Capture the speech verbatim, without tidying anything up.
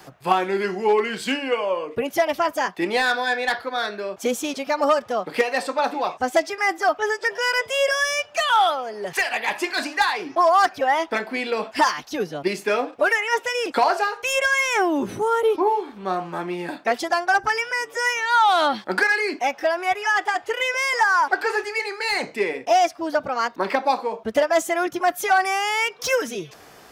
Vanno dei ruoli sia. Punizione, forza. Teniamo, eh, mi raccomando. Sì, sì, giochiamo corto. Ok, adesso palla tua. Passaggio in mezzo, passaggio ancora, tiro e gol. Sì, ragazzi, così, dai. Oh, occhio, eh. Tranquillo. Ah, chiuso. Visto? Oh, no, è rimasta lì. Cosa? Tiro e uh, fuori. Uh, mamma mia. Calcio d'angolo, palla in mezzo e oh. Ancora lì. Ecco la mia arrivata, trivela. Ma cosa ti viene in mente? Eh, scusa, ho provato. Manca poco. Potrebbe essere l'ultima azione. Chiusi.